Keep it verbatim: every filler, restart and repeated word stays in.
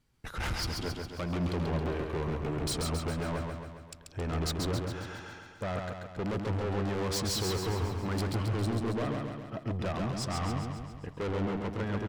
Akorát se fandím tomu, aby jako nebyl své zbraně, ale jiná diskuze. Tak podle toho oni vlastně jsou jako, mají zatím hrozný problém a dám sám, jako je velmi opatrně na ty